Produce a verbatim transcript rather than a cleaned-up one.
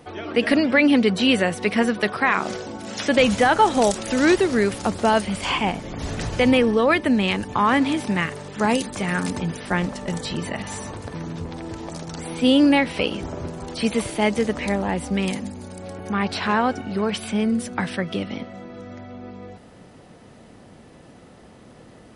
They couldn't bring him to Jesus because of the crowd. So they dug a hole through the roof above his head. Then they lowered the man on his mat right down in front of Jesus. Seeing their faith, Jesus said to the paralyzed man, "My child, your sins are forgiven."